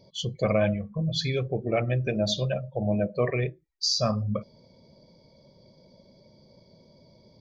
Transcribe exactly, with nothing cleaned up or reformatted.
subterráneo, conocido popularmente en la zona como la Torre Zambra.